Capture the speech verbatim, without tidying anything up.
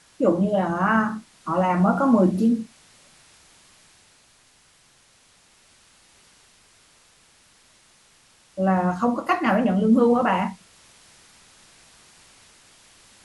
Ví dụ như là họ làm mới có mười chiếc. Là không có cách nào để nhận lương hưu hả bạn?